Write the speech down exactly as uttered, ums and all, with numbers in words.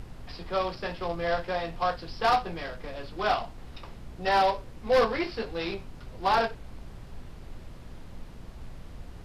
Mexico, Central America, and parts of South America as well. Now, more recently, a lot of